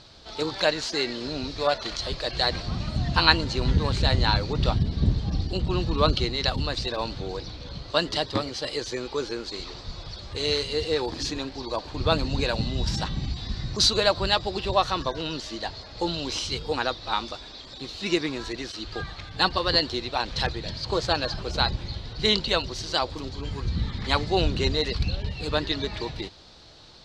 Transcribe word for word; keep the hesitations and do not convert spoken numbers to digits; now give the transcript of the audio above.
ekuqaliseni ngumuntu wade chayikatani angani nje umuntu ohlanyayo kodwa uNkulunkulu wangenela uMahlela wambona wanthatha wangisa ezenkozenzelo eh ehofisini enkulu kakhulu bangemukela ngomusa kusukela khonapho kutsho kwahamba kumzila omuhle ongalabhamba ifike bengenzela izipho nampa abalandeli banthabela sikhosana sikhosana le into yambusisa kakhulu uNkulunkulu ngiyakubonga ungenele ebantwini bedrobheni.